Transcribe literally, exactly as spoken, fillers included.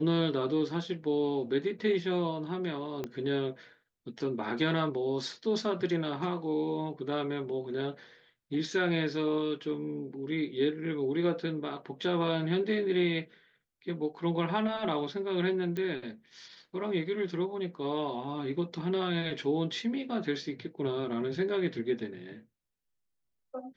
오늘 나도 사실 뭐 메디테이션 하면 그냥 어떤 막연한 뭐 수도사들이나 하고 그다음에 뭐 그냥 일상에서 좀 우리 예를 들면 우리 같은 막 복잡한 현대인들이 이게 뭐 그런 걸 하나라고 생각을 했는데 너랑 얘기를 들어보니까 아 이것도 하나의 좋은 취미가 될 수 있겠구나라는 생각이 들게 되네.